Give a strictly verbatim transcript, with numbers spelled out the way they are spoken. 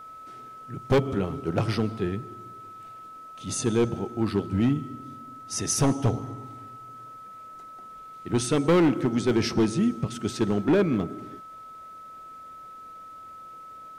le peuple de l'Argentais, qui célèbre aujourd'hui ses cent ans. Et le symbole que vous avez choisi, parce que c'est l'emblème